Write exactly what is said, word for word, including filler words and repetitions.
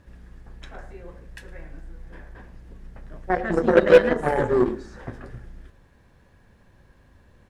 Trustee Urbanus is there. Trustee Urbanus.